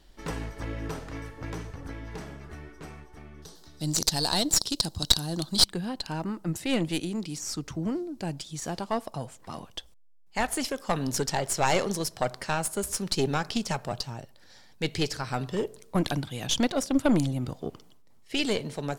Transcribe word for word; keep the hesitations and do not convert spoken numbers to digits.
Wenn Sie Teil eins Kita-Portal noch nicht gehört haben, empfehlen wir Ihnen, dies zu tun, da dieser darauf aufbaut. Herzlich willkommen zu Teil zwei unseres Podcastes zum Thema Kita-Portal mit Petra Hampel und Andrea Schmidt aus dem Familienbüro. Viele Informationen